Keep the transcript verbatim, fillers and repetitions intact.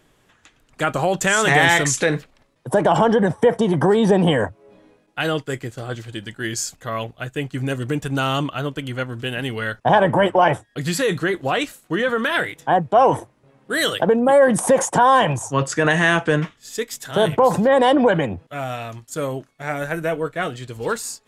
Got the whole town against him. It's like one hundred fifty degrees in here. I don't think it's one hundred fifty degrees, Carl. I think you've never been to Nam. I don't think you've ever been anywhere. I had a great life. Did you say a great wife? Were you ever married? I had both. Really? I've been married six times. What's gonna happen? Six times? So both men and women. Um, so uh, how did that work out? Did you divorce?